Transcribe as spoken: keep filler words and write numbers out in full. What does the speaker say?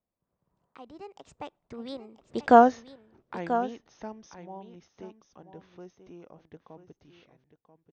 I didn't expect to win because I because made some small mistakes on the first day of the competition.